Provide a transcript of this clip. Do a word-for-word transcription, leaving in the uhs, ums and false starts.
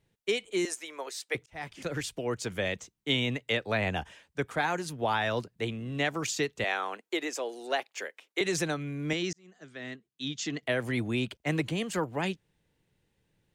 It is the most spectacular sports event in Atlanta. The crowd is wild. They never sit down. It is electric. It is an amazing event each and every week, and the games are right